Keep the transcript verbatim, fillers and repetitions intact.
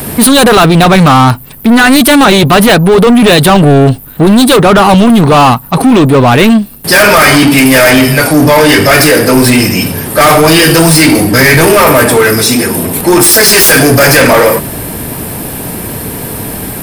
ဒီဆုံးရတက်လာပြီးနောက်ပိုင်းမှာပညာရေးကျန်းမာရေးဘတ်ဂျက်ပို့အသုံးပြုတဲ့အကြောင်းကိုဝန်ကြီးချုပ်ဒေါက်တာအောင်မိုးညိုကအခုလိုပြောပါတယ်ကျန်းမာရေးပညာရေးနှစ်ခုပေါင်းရဲ့ဘတ်ဂျက်အသုံးစရိတ်သည်ကာကွယ်ရေးအသုံးစရိတ်ကိုဘယ်တော့မှမကျော်ရမရှိခဲ့ဘူးကိုဆက်ရှိစကူဘတ်ဂျက်မှာတော့